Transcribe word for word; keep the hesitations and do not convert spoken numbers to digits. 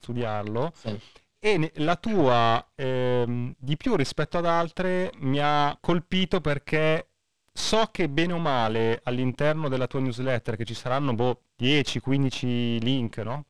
studiarlo, sì. E la tua ehm, di più rispetto ad altre mi ha colpito perché so che bene o male all'interno della tua newsletter, che ci saranno boh, dieci quindici link, no?